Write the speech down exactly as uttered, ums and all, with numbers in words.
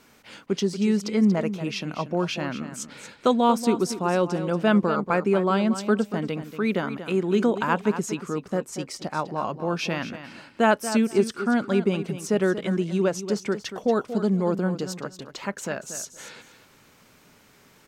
which is used in medication abortions. The lawsuit was filed in November by the Alliance for Defending Freedom, a legal advocacy group that seeks to outlaw abortion. That suit is currently being considered in the U S District Court for the Northern District of Texas.